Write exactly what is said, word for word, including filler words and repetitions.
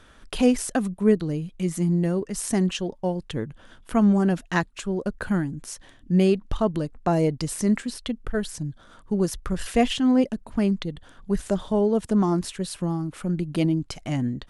Case of Gridley is in no essential altered from one of actual occurrence, made public by a disinterested person who was professionally acquainted with the whole of the monstrous wrong from beginning to end.